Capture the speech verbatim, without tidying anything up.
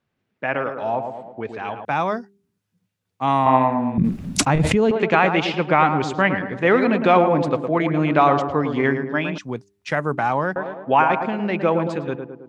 better off without Bauer. Um, I feel like the guy they should have gotten was Springer. If they were going to go into the forty million dollars per year range with Trevor Bauer, why couldn't they go into the